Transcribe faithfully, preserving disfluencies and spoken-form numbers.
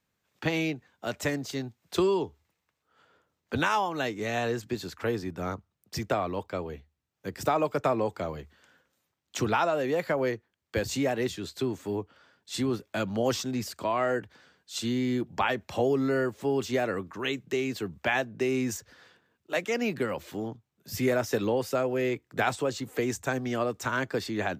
paying attention to. But now I'm like, yeah, this bitch is crazy, dog. Sí estaba loca, güey. El que estaba loca, estaba loca, güey. Chulada de vieja, güey. But she had issues too, fool. She was emotionally scarred. She bipolar, fool. She had her great days, her bad days. Like any girl, fool. Si era celosa, güey. That's why she FaceTimed me all the time, because she had